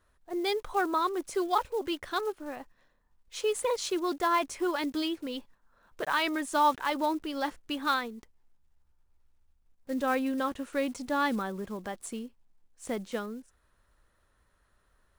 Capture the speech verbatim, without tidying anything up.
And then poor Mamma too, what will become of her? She says she will die too and leave me, but I am resolved I won't be left behind." "And are you not afraid to die, my little Betsy?" said Jones.